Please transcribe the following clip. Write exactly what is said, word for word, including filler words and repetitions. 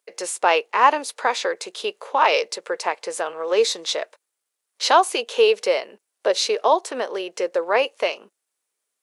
despite Adam's pressure to keep quiet to protect his own relationship. Chelsea caved in, but she ultimately did the right thing.